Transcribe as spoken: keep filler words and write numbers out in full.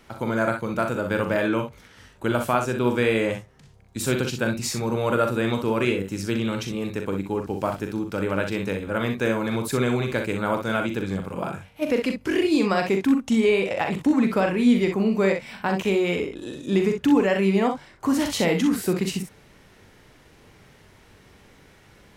a come l'ha raccontata è davvero bello. Quella fase dove di solito c'è tantissimo rumore dato dai motori e ti svegli, non c'è niente, poi di colpo parte tutto, arriva la gente, è veramente un'emozione unica che una volta nella vita bisogna provare. È perché prima che tutti eh, il pubblico arrivi e comunque anche le vetture arrivino, cosa c'è? Giusto che ci